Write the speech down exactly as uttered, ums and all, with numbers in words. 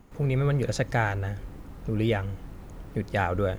พรุ่งนี้ไม่วันหยุดราชการนะรู้หรือยังหยุดยาวด้วย